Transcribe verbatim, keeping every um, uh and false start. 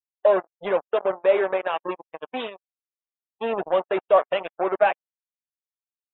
or, you know, someone may or may not believe it's going to be, teams, once they start paying a quarterback